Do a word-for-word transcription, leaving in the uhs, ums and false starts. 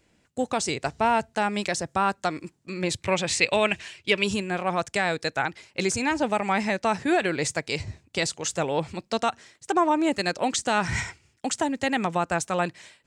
kuka siitä päättää, mikä se päättämisprosessi on ja mihin ne rahat käytetään. Eli sinänsä varmaan ihan jotain hyödyllistäkin keskustelua, mutta tota, sitä mä vaan mietin, että onko tämä onko tämä nyt enemmän vaan tästä tällainen